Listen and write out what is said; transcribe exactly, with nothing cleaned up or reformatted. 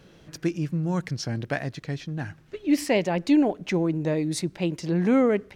To be even more concerned about education now. But you said, I do not join those who paint a lurid